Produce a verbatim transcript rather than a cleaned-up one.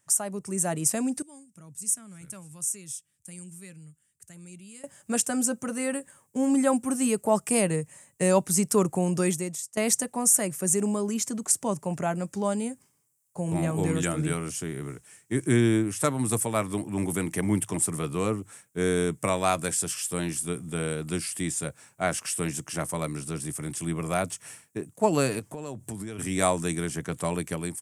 que saiba utilizar isso é muito bom para a oposição, não é? Certo. Então vocês têm um governo que tem maioria, mas estamos a perder um milhão por dia. Qualquer uh, opositor com dois dedos de testa consegue fazer uma lista do que se pode comprar na Polónia com um, com, milhão, com de um milhão de euros. Uh, estávamos a falar de um, de um governo que é muito conservador, uh, para lá destas questões de, de, da justiça, há as questões de que já falamos das diferentes liberdades. Uh, qual é, qual é o poder real da Igreja Católica? Ela